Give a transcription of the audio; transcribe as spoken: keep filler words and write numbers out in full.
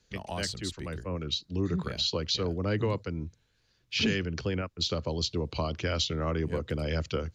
can awesome connect to from my phone is ludicrous. Yeah, like, so yeah. when I go up and shave and clean up and stuff, I'll listen to a podcast or an audiobook, yep. and I have to